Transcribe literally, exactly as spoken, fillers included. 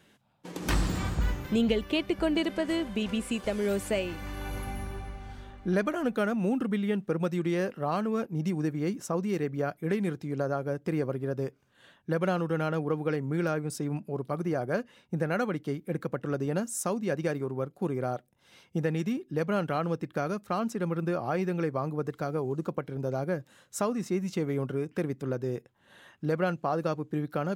நீங்கள் கேட்டுக்கொண்டிருப்பது பிபிசி தமிழோசை. லெபனானுக்கான மூன்று பில்லியன் பெறுமதியுடைய இராணுவ நிதி உதவியை சவுதி அரேபியா இடைநிறுத்தியுள்ளதாக தெரிய வருகிறது. லெபனானுடனான உறவுகளை மீளாய்வு செய்யும் ஒரு பகுதியாக இந்த நடவடிக்கை எடுக்கப்பட்டுள்ளது என சவுதி அதிகாரி ஒருவர் கூறுகிறார். இந்த நிதி லெபனான் இராணுவத்திற்காக பிரான்சிடமிருந்து ஆயுதங்களை வாங்குவதற்காக ஒதுக்கப்பட்டிருந்ததாக சவுதி செய்தி சேவை ஒன்று தெரிவித்துள்ளது. லெபனான் பாதுகாப்பு பிரிவுக்கான